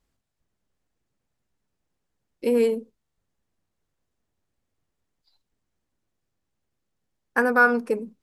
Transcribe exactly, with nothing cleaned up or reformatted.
ايه؟ انا بعمل كده.